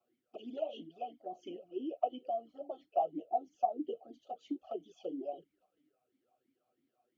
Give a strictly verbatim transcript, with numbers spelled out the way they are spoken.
Il est bien conservé avec un remorquable ensemble de construction traditionnelle.